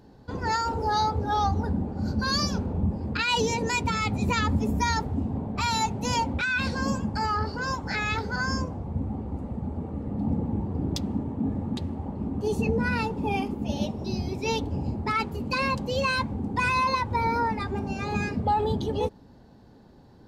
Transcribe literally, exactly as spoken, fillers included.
Home, home, home, home. I use my daughter's office soap. And then I home, uh, home, I home. This is my perfect music. Mommy, can we